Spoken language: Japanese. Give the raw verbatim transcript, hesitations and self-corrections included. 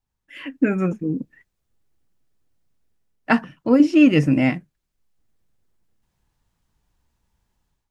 そうそうそう。あ、美味しいですね。